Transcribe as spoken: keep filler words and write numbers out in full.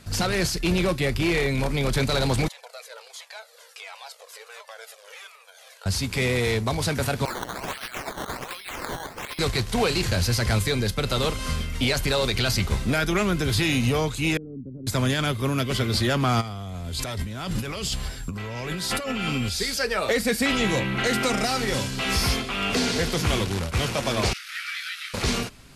Sabes, Íñigo, que aquí en Morning ochenta le damos mucha importancia a la música, que además, por cierto, me parece muy bien. Así que vamos a empezar con lo que tú elijas, esa canción despertador, y has tirado de clásico. Naturalmente que sí. Yo quiero empezar esta mañana con una cosa que se llama Start Me Up de los Rolling Stones. Sí, señor. Ese es Íñigo. Esto es radio. Esto es una locura. No está pagado.